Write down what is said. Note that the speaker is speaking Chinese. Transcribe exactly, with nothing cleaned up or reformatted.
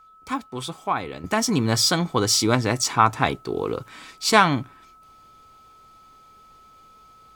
他不是坏人，但是你们的生活的习惯实在差太多了。像